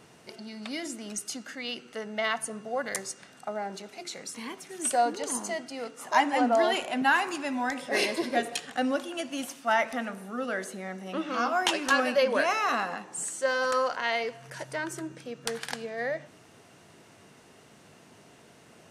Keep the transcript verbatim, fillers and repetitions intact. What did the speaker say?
You use these to create the mats and borders around your pictures. That's really so cool. So just to do a quick I'm, I'm little... really, and now I'm even more curious because I'm looking at these flat kind of rulers here and thinking, mm-hmm. how are like you how going... How do they work? Yeah. So I cut down some paper here.